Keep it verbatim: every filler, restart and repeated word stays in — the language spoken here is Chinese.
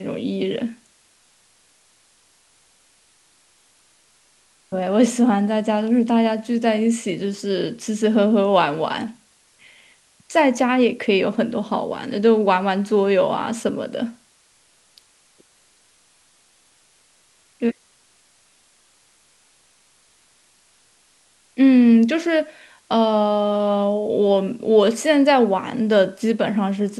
那种 E 人。对，我喜欢在家，就是大家聚在一起，就是吃吃喝喝玩玩。在家也可以有很多好玩的，就玩玩桌游啊什么的。对，嗯，就是呃，我我现在玩的基本上是自